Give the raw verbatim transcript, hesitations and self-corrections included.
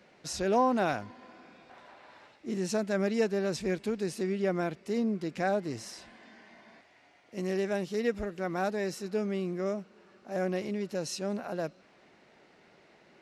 Barcelona y de Santa María de las Virtudes de Villamartín de Cádiz. En el Evangelio proclamado este domingo hay una invitación a la